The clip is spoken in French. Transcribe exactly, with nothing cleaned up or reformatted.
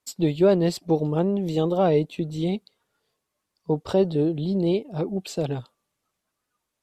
Le fils de Johannes Boorman viendra à étudier auprès de Linné à Uppsala.